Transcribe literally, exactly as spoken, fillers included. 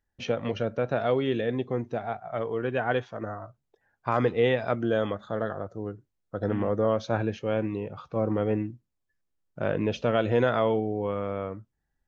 مش مشتتة قوي، لاني كنت اوريدي عارف انا هعمل ايه قبل ما اتخرج على طول. فكان امم. الموضوع سهل شوية اني اختار ما بين آه، اني اشتغل هنا او آه،